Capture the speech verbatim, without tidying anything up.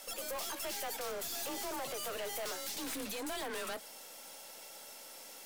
Esto afecta a todos. Infórmate sobre el tema, incluyendo la nueva